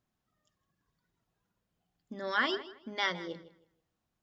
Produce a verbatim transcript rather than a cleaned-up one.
No hay nadie.